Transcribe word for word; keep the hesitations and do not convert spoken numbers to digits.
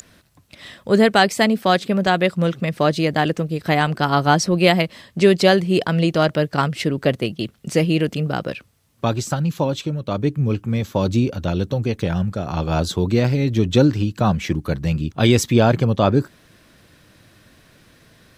उधर पाकिस्तानी फौज के मुताबिक मुल्क में फौजी अदालतों के क़याम का आगाज हो गया है, जो जल्द ही अमली तौर पर काम शुरू कर देगी। ज़हीरुद्दीन बाबर। पाकिस्तानी फौज के मुताबिक मुल्क में फौजी अदालतों के क़याम का आगाज हो गया है, जो जल्द ही काम शुरू कर देंगी। आई एस पी आर के मुताबिक